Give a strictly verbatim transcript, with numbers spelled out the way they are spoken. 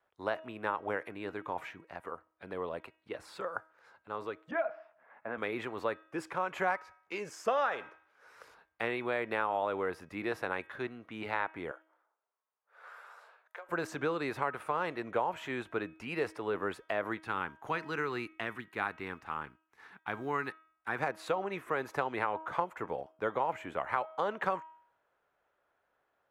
let me not wear any other golf shoe ever. And they were like, yes, sir. And I was like, yes. And then my agent was like, this contract is signed. Anyway, now all I wear is Adidas, and I couldn't be happier. Comfort and stability is hard to find in golf shoes, but Adidas delivers every time. Quite literally every goddamn time. I've worn, I've had so many friends tell me how comfortable their golf shoes are, how uncomfortable.